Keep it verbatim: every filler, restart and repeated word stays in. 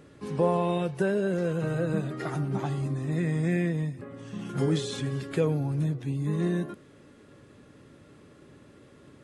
بعدك عن عيني وجه الكون بيد